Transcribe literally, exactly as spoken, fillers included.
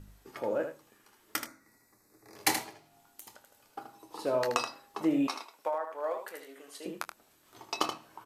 pull it. So the bar broke, as you can see.